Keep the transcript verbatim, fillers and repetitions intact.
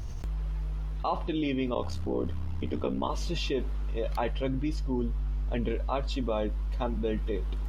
After leaving Oxford, he took a mastership at Rugby School under Archibald Campbell Tait.